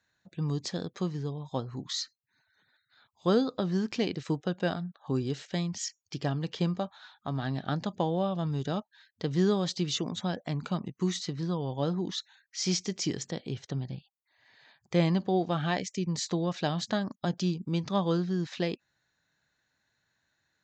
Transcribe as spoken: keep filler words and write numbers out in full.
blev modtaget på Hvidovre Rådhus. Rød- og hvidklædte fodboldbørn, H I F-fans, de gamle kæmper og mange andre borgere var mødt op, da Hvidovres divisionshold ankom i bus til Hvidovre Rådhus sidste tirsdag eftermiddag. Dannebrog var hejst i den store flagstang, og de mindre rød-hvide flag